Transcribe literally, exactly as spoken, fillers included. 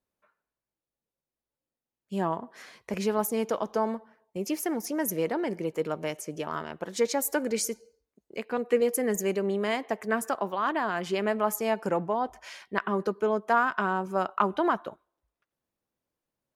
Jo, takže vlastně je to o tom, nejdřív se musíme zvědomit, kdy tyhle věci děláme, protože často, když si jako ty věci nezvědomíme, tak nás to ovládá. Žijeme vlastně jak robot na autopilota a v automatu.